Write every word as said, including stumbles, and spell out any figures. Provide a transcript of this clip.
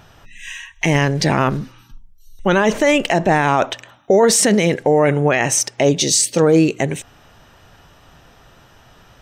And um, when I think about Orson and Orrin West, ages three and four,